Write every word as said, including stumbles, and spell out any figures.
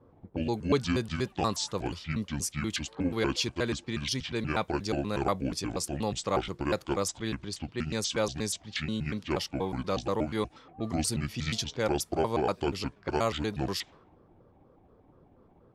Полугодие девятнадцатого химкинские участковые отчитались перед жителями о проделанной работе. В основном стражи порядка раскрыли преступления, связанные с причинением тяжкого вреда здоровью, угрозами физической расправы, а также кражей душ.